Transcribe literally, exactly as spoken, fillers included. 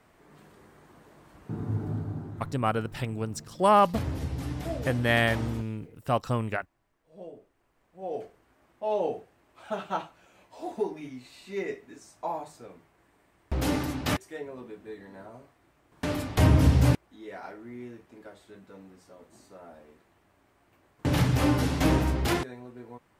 Knocked him out of the Penguins club. And then Falcone got... Oh, oh, oh. Holy shit, this is awesome. It's getting a little bit bigger now. Yeah, I really think I should have done this outside. Getting a little bit more...